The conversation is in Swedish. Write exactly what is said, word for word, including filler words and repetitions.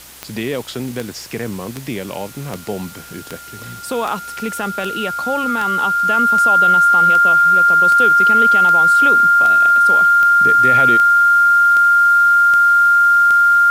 Så det är också en väldigt skrämmande del av den här bombutvecklingen. Så att till exempel Ekholmen, att den fasaden nästan helt, helt har blåst ut, det kan lika gärna vara en slump. Så. Det, det här är